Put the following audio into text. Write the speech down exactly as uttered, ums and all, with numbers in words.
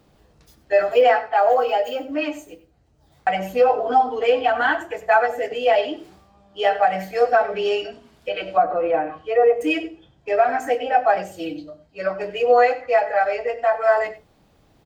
Pero mire, hasta hoy, a diez meses, apareció una hondureña más que estaba ese día ahí y apareció también el ecuatoriano. Quiere decir que van a seguir apareciendo. Y el objetivo es que a través de esta rueda de